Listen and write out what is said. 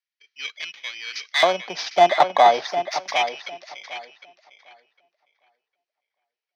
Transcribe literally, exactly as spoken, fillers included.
I want to stand up, guys. Stand up, guys. Stand up, guys.